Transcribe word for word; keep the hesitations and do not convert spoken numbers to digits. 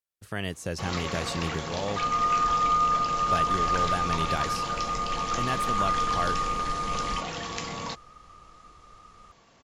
different. It says how many dice you need to roll, but you'll roll that many dice. And that's the luck part.